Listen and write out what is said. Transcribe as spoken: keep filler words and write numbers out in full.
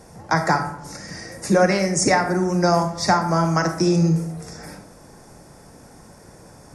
acá. Florencia, Bruno, Llama, Martín.